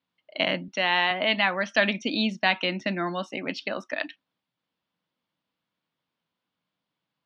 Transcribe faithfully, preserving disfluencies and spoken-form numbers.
And, uh, and now we're starting to ease back into normalcy, which feels good.